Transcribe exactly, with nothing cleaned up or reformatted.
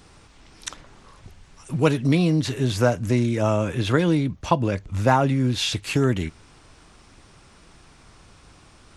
What it means is that the uh, Israeli public values security.